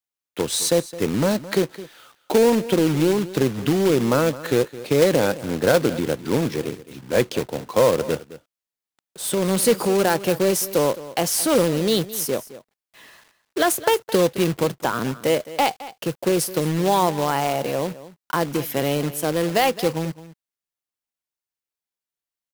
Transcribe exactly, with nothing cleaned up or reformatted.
sette Mach contro gli oltre due Mach che era in grado di raggiungere il vecchio Concorde. Sono sicura che questo è solo l'inizio. L'aspetto più importante è che questo nuovo aereo, a differenza del vecchio Concorde,